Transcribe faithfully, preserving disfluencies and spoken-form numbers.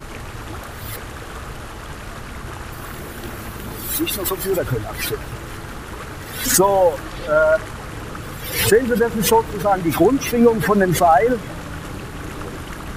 Nicht nur Computer können abstimmen. So, äh, sehen Sie, das ist sozusagen die Grundschwingung von dem Seil.